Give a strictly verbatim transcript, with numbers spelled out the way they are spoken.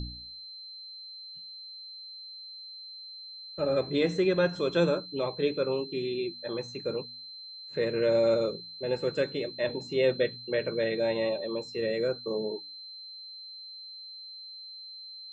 BSc के बाद सोचा था नौकरी करूं कि एमएससी करूं। फिर अ, मैंने सोचा कि एमसीए बेटर रहेगा या एमएससी रहेगा, तो